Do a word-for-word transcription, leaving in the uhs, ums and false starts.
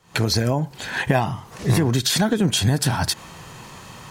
여보세요? 야, 이제 우리 친하게 좀 지내자.